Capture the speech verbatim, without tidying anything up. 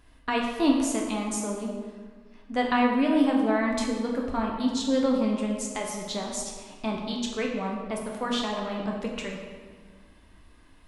"I think," said Anne slowly, "that I really have learned to look upon each little hindrance as a jest, and each great one as the foreshadowing of victory."